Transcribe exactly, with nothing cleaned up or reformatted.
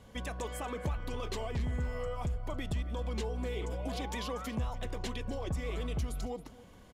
Ведь я тот самый Фатула Крой. Победить новый ноунейм. Уже вижу финал, это будет мой день. Я не чувствую